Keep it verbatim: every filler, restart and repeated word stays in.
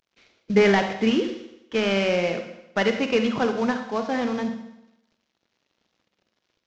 de la actriz, que parece que dijo algunas cosas en una